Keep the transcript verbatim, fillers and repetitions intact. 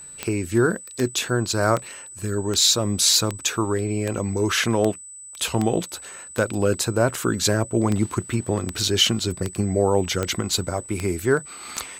behavior. It turns out there was some subterranean emotional tumult that led to that. For example, when you put people in positions of making moral judgments about behavior,